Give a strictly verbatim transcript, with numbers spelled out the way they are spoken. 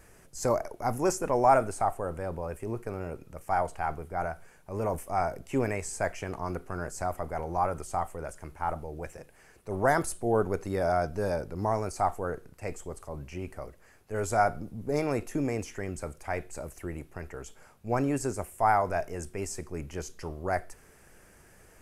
So I've listed a lot of the software available. If you look in the, the Files tab, we've got a, a little uh, Q and A section on the printer itself. I've got a lot of the software that's compatible with it. The ramps board with the, uh, the, the Marlin software takes what's called G code. There's uh, mainly two main streams of types of three D printers. One uses a file that is basically just direct